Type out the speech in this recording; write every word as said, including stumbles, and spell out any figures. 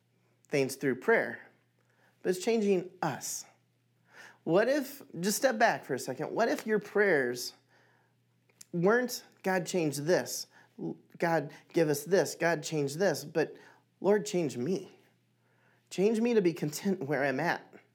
things through prayer, but it's changing us. What if, just step back for a second, what if your prayers weren't, God, change this, God, give us this, God, change this, but Lord, change me. Change me to be content where I'm at.